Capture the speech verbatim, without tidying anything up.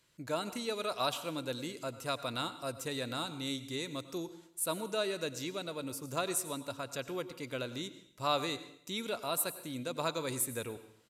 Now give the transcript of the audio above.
ಗಾಂಧಿಯವರ ಆಶ್ರಮದಲ್ಲಿ ಅಧ್ಯಾಪನ, ಅಧ್ಯಯನ, ನೇಯ್ಗೆ ಮತ್ತು ಸಮುದಾಯದ ಜೀವನವನ್ನು ಸುಧಾರಿಸುವಂತಹ ಚಟುವಟಿಕೆಗಳಲ್ಲಿ ಭಾವೆ ತೀವ್ರ ಆಸಕ್ತಿಯಿಂದ ಭಾಗವಹಿಸಿದರು.